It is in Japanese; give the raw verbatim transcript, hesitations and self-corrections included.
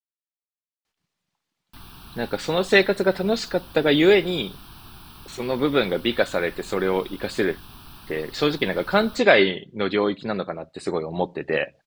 なんかその生活が楽しかったがゆえに、その部分が美化されてそれを活かせるって、正直なんか勘違いの領域なのかなってすごい思ってて、